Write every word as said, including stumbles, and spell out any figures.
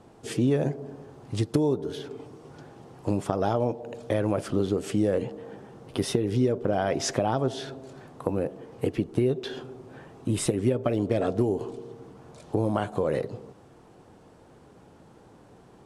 Filosofia de todos, como falavam, era uma filosofia que servia para escravos, como Epiteto, e servia para imperador, como Marco Aurélio.